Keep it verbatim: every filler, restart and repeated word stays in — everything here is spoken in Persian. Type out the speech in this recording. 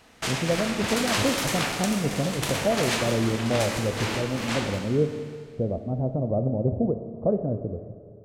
رسیدگان که خیلی خوب اصلا همین نشانه افتخاره برای ما و کشورمون اینقدر آدمای ثروتمند هستن و وضع مالی خوبه، کارش نداشته باشیم.